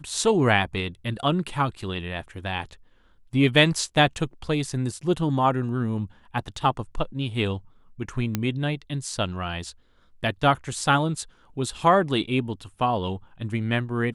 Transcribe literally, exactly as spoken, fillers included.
so rapid and uncalculated after that. The events that took place in this little modern room at the top of Putney Hill between midnight and sunrise, that Doctor Silence was hardly able to follow and remember it